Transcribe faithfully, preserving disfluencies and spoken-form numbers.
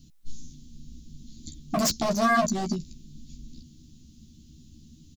господин медведев.